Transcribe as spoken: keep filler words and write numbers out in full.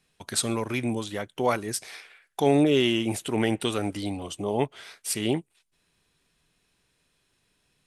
lo que son los ritmos ya actuales con eh, instrumentos andinos, ¿no? Sí.